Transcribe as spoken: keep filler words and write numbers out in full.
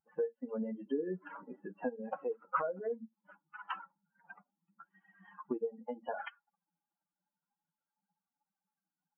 the first thing we need to do is determine our piece of program. We then enter